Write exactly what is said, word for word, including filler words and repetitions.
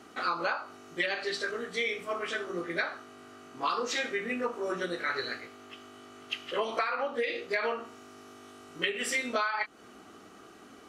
আমরা দেওয়ার চেষ্টা করি, যে ইনফরমেশন গুলো কিনা মানুষের বিভিন্ন প্রয়োজনে কাজে লাগে। এবং তার মধ্যে যেমন মেডিসিন বা